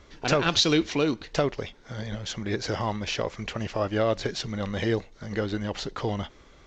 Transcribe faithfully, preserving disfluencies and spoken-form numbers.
And totally. An absolute fluke. Totally. Uh, you know, somebody hits a harmless shot from twenty-five yards, hits somebody on the heel, and goes in the opposite corner.